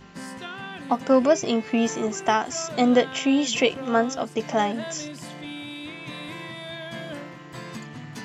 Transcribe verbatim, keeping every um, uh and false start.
October's increase in starts ended three straight months of declines.